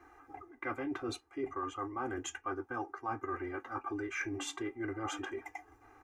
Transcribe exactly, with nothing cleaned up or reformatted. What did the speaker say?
Gaventa's papers are managed by the Belk Library at Appalachian State University.